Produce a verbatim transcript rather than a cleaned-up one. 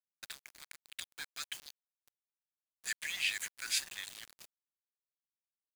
tombait pas tout. Et puis j'ai vu passer les livres.